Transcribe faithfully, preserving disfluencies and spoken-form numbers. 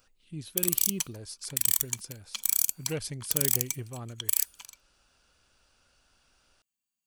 "He's very heedless," said the princess, addressing Sergei Ivanovich.